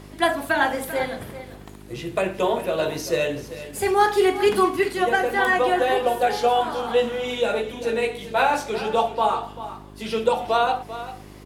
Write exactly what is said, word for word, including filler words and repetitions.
Place pour faire la vaisselle. Et j'ai pas le temps de faire la vaisselle. C'est moi qui l'ai pris ton pull, tu vas pas me faire la gueule. Il y a tellement de bordel dans ta chambre toutes les nuits avec tous ces mecs qui passent que je dors pas. Si je dors pas...